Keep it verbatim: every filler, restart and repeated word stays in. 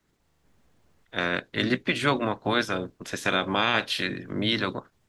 É, ele pediu alguma coisa, não sei se era mate, milho, alguma...